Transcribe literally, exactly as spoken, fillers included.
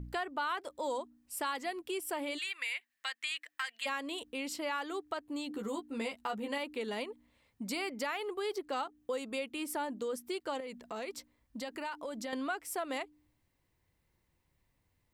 एकर बाद ओ साजन की सहेली मे पतिक अज्ञानी ईर्ष्यालु पत्नीक रूपमे अभिनय कयलनि, जे जानबूझि कऽ ओहि बेटीसँ दोस्ती करैत अछि जकरा ओ जन्मक समय